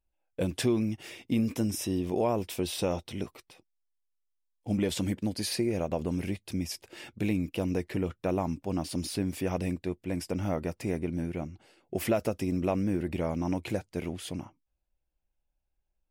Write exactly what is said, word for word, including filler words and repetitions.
En tung, intensiv och alltför söt lukt. Hon blev som hypnotiserad av de rytmiskt blinkande kulörta lamporna som Cynthia hade hängt upp längs den höga tegelmuren och flätat in bland murgrönan och klätterrosorna.